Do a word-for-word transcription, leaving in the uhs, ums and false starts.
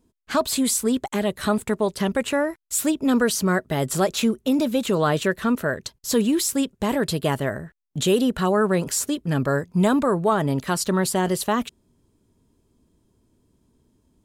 Helps you sleep at a comfortable temperature? Sleep Number Smart Beds let you individualize your comfort, so you sleep better together. J D Power ranks Sleep Number number one in customer satisfaction.